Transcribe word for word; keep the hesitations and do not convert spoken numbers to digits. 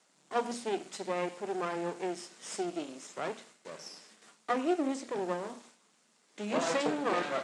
Obviously, today, Putumayo is C Ds, right? Yes. Are you musical at all? Do you well, sing? Or?